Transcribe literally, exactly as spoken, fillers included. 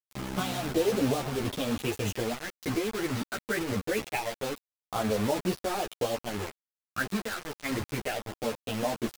Hi, I'm Dave, and welcome to the Canyon Chasers Garage. Today we're going to be upgrading the brake calipers on the Multistraw twelve hundred. On two thousand ten to two thousand fourteen Multistraw